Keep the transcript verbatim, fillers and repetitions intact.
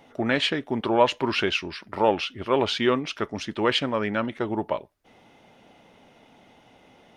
Conèixer i controlar els processos, rols i relacions que constitueixen la dinàmica grupal.